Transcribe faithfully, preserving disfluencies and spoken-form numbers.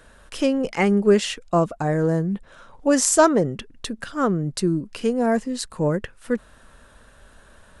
King Anguish of Ireland was summoned to come to King Arthur's court for